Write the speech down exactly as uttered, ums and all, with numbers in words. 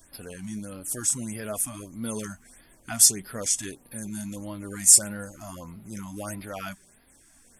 today. I mean, the first one he hit off of Miller, absolutely crushed it, and then the one to right center, um, you know, line drive.